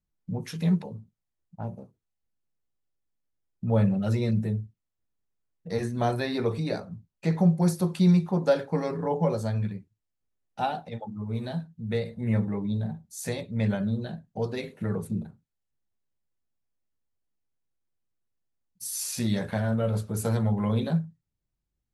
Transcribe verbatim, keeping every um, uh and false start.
Mucho tiempo. Ah, bueno, la siguiente es más de biología. ¿Qué compuesto químico da el color rojo a la sangre? A, hemoglobina, B, mioglobina, C, melanina o D, clorofila. Sí, acá la respuesta es hemoglobina.